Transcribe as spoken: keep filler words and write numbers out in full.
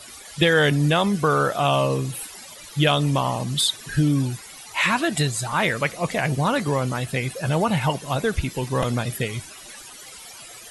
there are a number of young moms who have a desire, like, okay, I want to grow in my faith and I want to help other people grow in my faith.